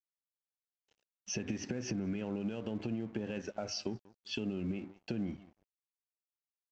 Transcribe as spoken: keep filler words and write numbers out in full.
Cette espèce est nommée en l'honneur d'Antonio Pérez Asso, surnommé Tony.